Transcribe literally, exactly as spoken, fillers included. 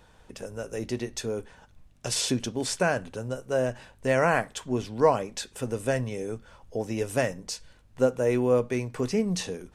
and that they did it to a, a suitable standard, and that their their act was right for the venue or the event that they were being put into.